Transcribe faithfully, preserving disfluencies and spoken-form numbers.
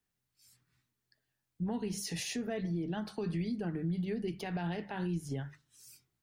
Maurice Chevalier l'introduit dans le milieu des cabarets parisiens.